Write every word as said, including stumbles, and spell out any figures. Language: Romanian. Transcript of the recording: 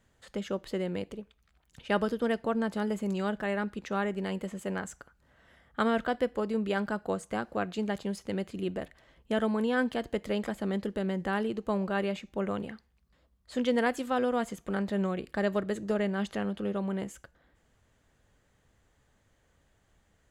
o sută și opt sute de metri și a bătut un record național de senior care era în picioare dinainte să se nască. A mai urcat pe podium Bianca Costea cu argint la cinci sute de metri liber, iar România a încheiat pe trei în clasamentul pe medalii după Ungaria și Polonia. Sunt generații valoroase, spun antrenorii, care vorbesc de o renaștere a notului românesc.